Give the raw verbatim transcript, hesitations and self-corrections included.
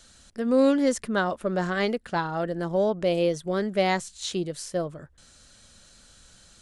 The moon has come out from behind a cloud, and the whole bay is one vast sheet of silver.